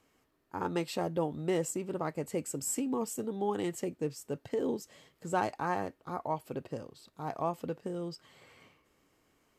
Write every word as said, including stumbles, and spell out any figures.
I make sure I don't miss, even if I can take some C MOS in the morning and take the, the pills, because I, I, I offer the pills. I offer the pills.